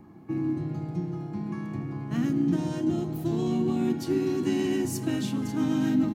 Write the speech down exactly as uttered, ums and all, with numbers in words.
And I look forward to this special time of